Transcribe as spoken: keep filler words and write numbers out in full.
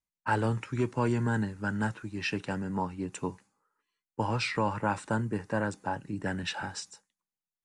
الان توی پای منه و نه توی شکم ماهی تو. باهاش راه رفتن بهتر از بلعیدنش هست.